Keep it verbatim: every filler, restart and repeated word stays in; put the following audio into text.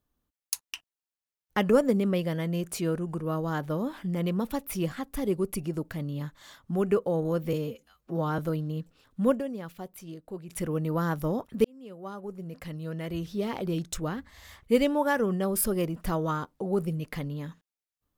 Andũ othe nĩ maigananĩtio rungu rwa watho na nĩ mabatie hatarĩ gũtigithũkania mũndũ o wothe watho-inĩ. Mũndũ nĩ abatie kũgitĩrwo nĩ watho thĩinĩ wa gũthinĩkanio na rĩhia rĩa itua rĩrĩ mũgarũ na ũcogeri ta wa gũthinĩkania.